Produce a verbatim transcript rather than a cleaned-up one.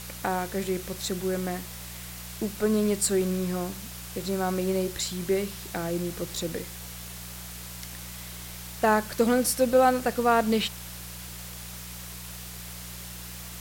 a každý potřebujeme úplně něco jiného. Každý máme jiný příběh a jiný potřeby. Tak tohle to byla taková dnešní